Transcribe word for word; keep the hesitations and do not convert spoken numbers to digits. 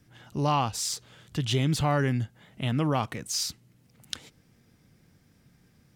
loss to James Harden and the Rockets.